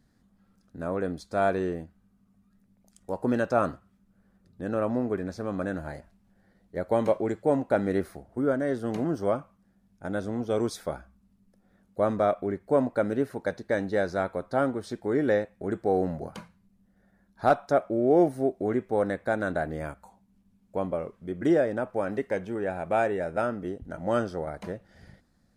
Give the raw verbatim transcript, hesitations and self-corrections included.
na ule mstari wa kumi na tano. Neno la Mungu linasema maneno haya ya kwamba ulikuwa mkamilifu. Huyu anayezungumzwa anazungumzwa Lucifer, kwamba ulikuwa mkamilifu katika njia zako tangu siku ile ulipoumbwa, hata uovu ulipoonekana ndani yako. Kwamba Biblia inapoandika juu ya habari ya dhambi na mwanzo wake,